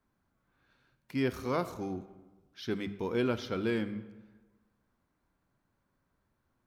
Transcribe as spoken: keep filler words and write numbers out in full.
כי הכרח הוא שמפועל השלם